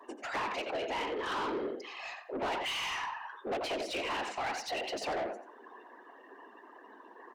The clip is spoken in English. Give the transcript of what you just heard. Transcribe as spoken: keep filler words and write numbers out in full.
practically then, um, what what tips do you have for us to, to sort of